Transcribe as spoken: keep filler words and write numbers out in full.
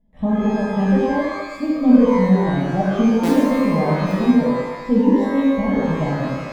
Comfortable temperature, sleep number zero and section is a large number, so you sleep better together.